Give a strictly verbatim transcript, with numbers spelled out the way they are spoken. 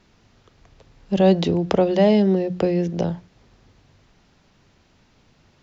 радиоуправляемые поезда